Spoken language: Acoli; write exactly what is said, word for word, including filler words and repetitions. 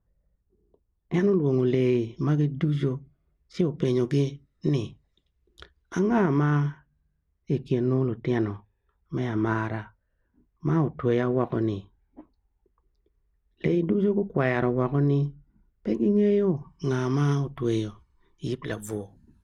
En olwongo lee magi ducu ci openyogi ni, "Ang'a ma i kinwu lutino me amara ma otweya woko-ni?" Lee ducu gukwero woko ni pe gingeo nga ma otweyo yib labwor.